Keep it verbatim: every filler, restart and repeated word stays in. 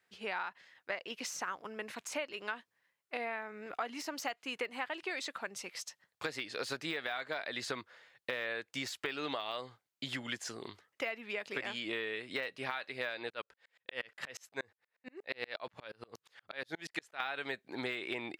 her, hvad, ikke sagn, men fortællinger, øhm, og ligesom sat det i den her religiøse kontekst. Præcis, og så de her værker er ligesom, øh, de er spillet meget i juletiden. Det er de virkelig, Fordi, ja. Øh, ja, de har det her netop øh, kristne mm. øh, ophøjethed. Og jeg synes, vi skal starte med, med en